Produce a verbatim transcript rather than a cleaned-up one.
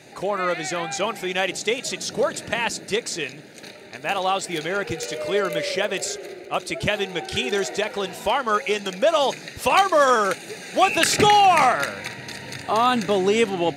corner of his own zone for the United States. It squirts past Dixon, and that allows the Americans to clear. Misiewicz up to Kevin McKee. There's Declan Farmer in the middle. Farmer with the score! Unbelievable